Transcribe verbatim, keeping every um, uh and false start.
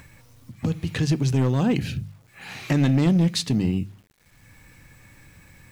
but because it was their life. And the man next to me